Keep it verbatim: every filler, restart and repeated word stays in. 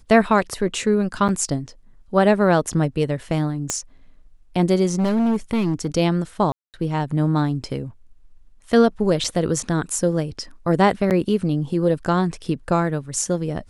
Their hearts were true and constant, whatever else might be their failings. And it is no new thing to damn the fault we have no mind to. Philip wished that it was not so late, or that very evening he would have gone to keep guard over Sylvia